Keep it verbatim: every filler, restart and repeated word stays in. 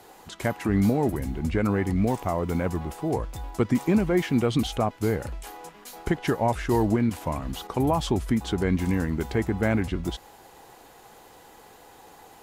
It's capturing more wind and generating more power than ever before. But the innovation doesn't stop there. Picture offshore wind farms, colossal feats of engineering that take advantage of this